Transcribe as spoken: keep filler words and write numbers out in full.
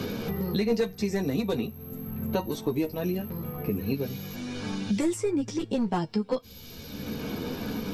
लेकिन जब चीजें नहीं बनी तब उसको भी अपना लिया कि नहीं बनी। दिल से निकली इन बातों को